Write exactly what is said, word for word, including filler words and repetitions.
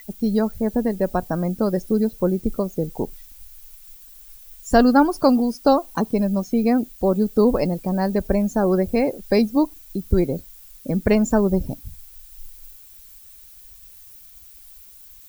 Castillo, jefe del Departamento de Estudios Políticos del C U C. Saludamos con gusto a quienes nos siguen por YouTube en el canal de Prensa U D G, Facebook y Twitter, en Prensa U D G.